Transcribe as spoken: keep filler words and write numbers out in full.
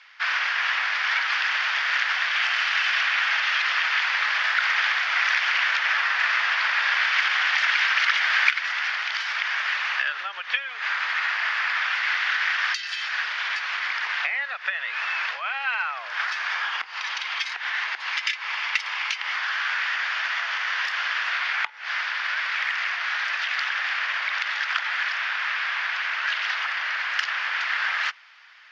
There's number two. And a penny. Wow.